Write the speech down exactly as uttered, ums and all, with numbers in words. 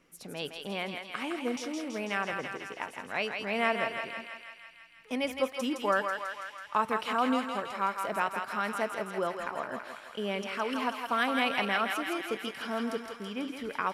to make, and I eventually ran out of enthusiasm, right? Ran out of energy. In his book, Deep Work, author Cal Newport talks about the concept of willpower and how we have finite amounts of it that become depleted throughout